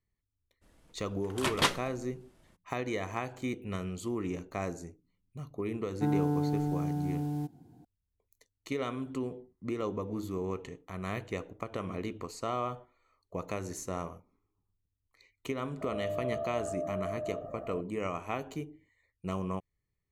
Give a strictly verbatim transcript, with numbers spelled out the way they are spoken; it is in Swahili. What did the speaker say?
Chaguo huru la kazi, hali ya haki na nzuri ya kazi na kulindwa dhidi ya ukosefu wa ajira. Kila mtu bila ubaguzi wowote ana haki ya kupata malipo sawa kwa kazi sawa. Kila mtu anayefanya kazi ana haki ya kupata ujira wa haki na una